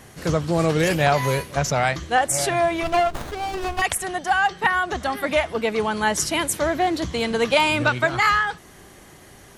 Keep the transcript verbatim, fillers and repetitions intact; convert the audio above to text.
because I'm going over there now, but that's all right. That's all right. True. You know, you're next in the dog pound, but don't forget, we'll give you one last chance for revenge at the end of the game. There but for go. now...